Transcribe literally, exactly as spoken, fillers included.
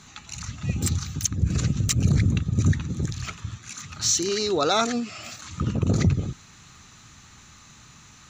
Kasi walang